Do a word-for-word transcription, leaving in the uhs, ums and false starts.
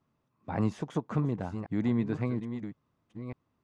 많이 쑥쑥 큽니다. 유리미도 생일